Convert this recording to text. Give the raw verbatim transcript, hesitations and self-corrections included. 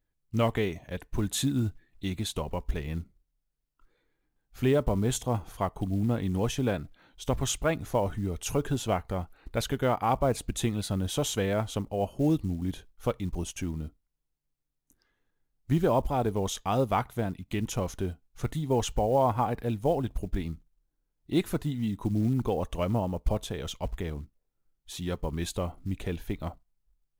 nok af, at politiet ikke stopper plagen. Flere borgmestre fra kommuner i Nordsjælland står på spring for at hyre tryghedsvagter, der skal gøre arbejdsbetingelserne så svære som overhovedet muligt for indbrudstyvene. Vi vil oprette vores eget vagtværn i Gentofte, fordi vores borgere har et alvorligt problem. Ikke fordi vi i kommunen går og drømmer om at påtage os opgaven, siger borgmester Michael Finger.